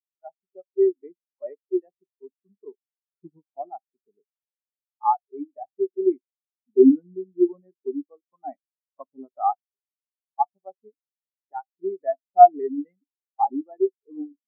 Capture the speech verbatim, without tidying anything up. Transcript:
রাশিচক্রের বেশ কয়েকটি রাশি পর্যন্ত শুভ ফল আসতে চলেছে, আর এই রাশিগুলির দৈনন্দিন জীবনের পরিকল্পনায় সফলতা আসবে। পাশাপাশি চাকরি, ব্যবসা, লেনদেন, পারিবারিক এবং